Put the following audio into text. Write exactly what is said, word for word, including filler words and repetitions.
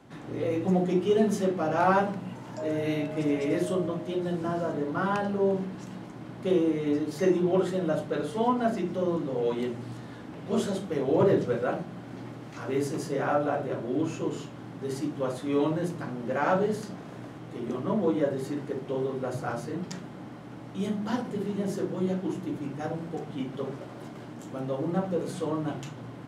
eh, como que quieren separar, eh, que eso no tiene nada de malo, que se divorcien las personas y todos lo oyen. Cosas peores, ¿verdad? A veces se habla de abusos, de situaciones tan graves, que yo no voy a decir que todos las hacen, y en parte, fíjense, voy a justificar un poquito. Cuando una persona